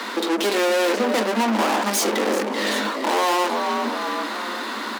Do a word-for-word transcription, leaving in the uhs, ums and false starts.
독일을 선택을 한 거야, 사실은. 어,